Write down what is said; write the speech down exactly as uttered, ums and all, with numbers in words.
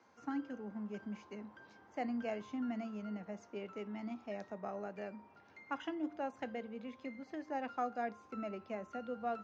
Sanki ruhum getmişdi. Sənin gəlişin mənə yeni nəfəs verdi, məni həyata bağladı. Axşam nöqtə az xəbər verir ki, bu sözləri xalq artisti Mələkə Əsədova